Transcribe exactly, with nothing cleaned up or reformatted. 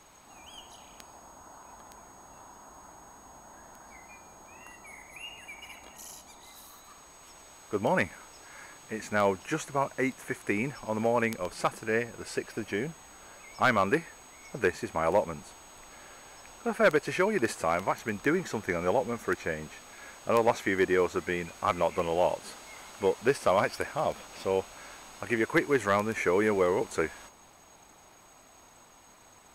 Good morning. It's now just about eight fifteen on the morning of Saturday the sixth of June. I'm Andy and this is my allotment. Got a fair bit to show you this time. I've actually been doing something on the allotment for a change. I know the last few videos have been I've not done a lot, but this time I actually have. So I'll give you a quick whiz round and show you where we're up to.